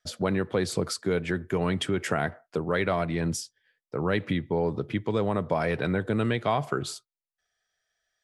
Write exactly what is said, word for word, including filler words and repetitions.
when your place looks good, you're going to attract the right audience, the right people, the people that want to buy it, and they're going to make offers.